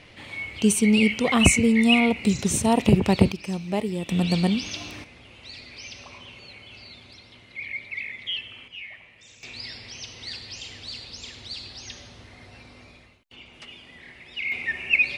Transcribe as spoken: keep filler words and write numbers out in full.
Di sini itu aslinya lebih besar daripada di gambar ya teman-teman.